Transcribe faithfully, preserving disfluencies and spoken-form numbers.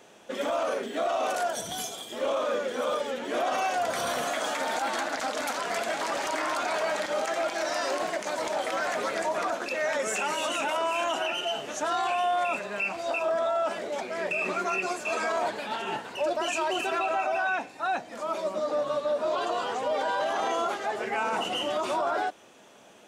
Obrigado.